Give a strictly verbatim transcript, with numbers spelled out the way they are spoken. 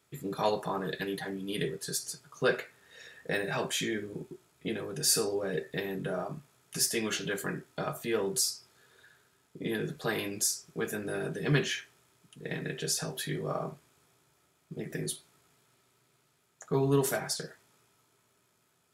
You can call upon it anytime you need it with just a click, and it helps you, you know, with the silhouette and um, distinguish the different uh, fields, you know, the planes within the, the image, and it just helps you uh, make things go a little faster.